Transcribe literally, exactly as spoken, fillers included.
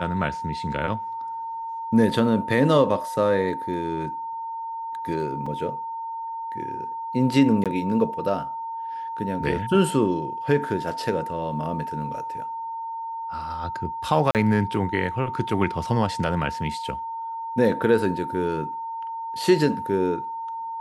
라는 말씀이신가요? 네, 저는 배너 박사의 그, 그 뭐죠? 그 인지 능력이 있는 것보다 그냥 그 네. 순수 헐크 자체가 더 마음에 드는 것 같아요. 아, 그 파워가 있는 쪽에 헐크 쪽을 더 선호하신다는 말씀이시죠? 네, 그래서 이제 그 시즌 그